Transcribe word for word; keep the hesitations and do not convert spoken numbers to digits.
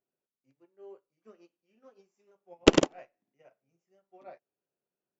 Even though you know, you know in Singapore, right? Yeah, in Singapore, right?